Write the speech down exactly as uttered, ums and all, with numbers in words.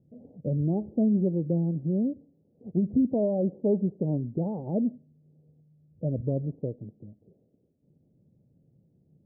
and not things that are down here. We keep our eyes focused on God and above the circumstances.